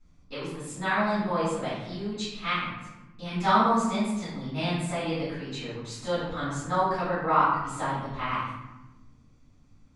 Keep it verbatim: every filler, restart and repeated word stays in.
It was the snarling voice of a huge cat, and almost instantly Nan sighted the creature, which stood upon a snow-covered rock beside the path.